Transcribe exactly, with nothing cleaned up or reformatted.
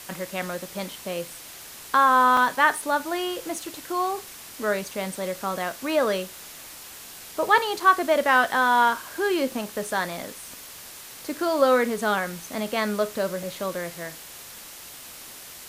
on her camera with a pinched face. Ah, that's lovely, Mister Takul, Rory's translator called out. Really? But why don't you talk a bit about, uh, who you think the sun is? Takul lowered his arms and again looked over his shoulder at her.